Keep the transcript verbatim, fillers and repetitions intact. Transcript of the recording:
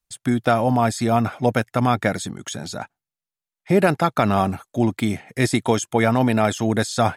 pyytää omaisiaan lopettamaan kärsimyksensä. Heidän takanaan kulki esikoispojan ominaisuudessa